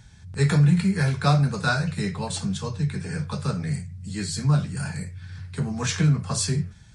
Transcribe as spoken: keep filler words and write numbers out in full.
एक अमरीकी एहलकार ने बताया कि एक और समझौते के तहत कतर ने यह जिम्मा लिया है कि वो मुश्किल में फंसे